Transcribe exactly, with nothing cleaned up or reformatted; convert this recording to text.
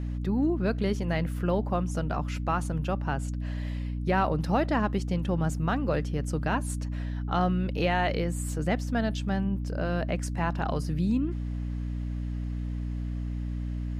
du wirklich in deinen Flow kommst und auch Spaß im Job hast. Ja, und heute habe ich den Thomas Mangold hier zu Gast. Ähm, er ist Selbstmanagement-Experte aus Wien.